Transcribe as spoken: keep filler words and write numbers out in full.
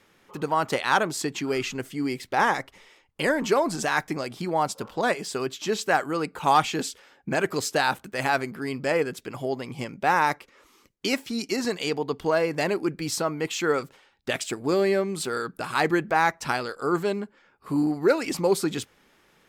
The Davante Adams situation a few weeks back, Aaron Jones is acting like he wants to play. So it's just that really cautious medical staff that they have in Green Bay that's been holding him back. If he isn't able to play, then it would be some mixture of Dexter Williams or the hybrid back, Tyler Ervin, who really is mostly just